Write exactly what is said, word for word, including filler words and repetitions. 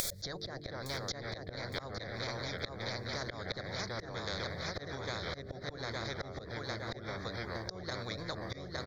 chéo ca cạnh ngang cha ca ngang bao cạnh ngang ngang bao ngang ca lò chấm hát ca lò chấm hát thêm bù đà thêm bù cô là thêm bù phận cô là thêm bù phận tôi là Nguyễn Ngọc Duy là